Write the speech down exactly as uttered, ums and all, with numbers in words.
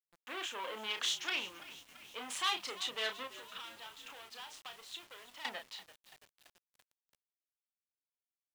brutal in the extreme, incited to their brutal conduct towards us by the superintendent.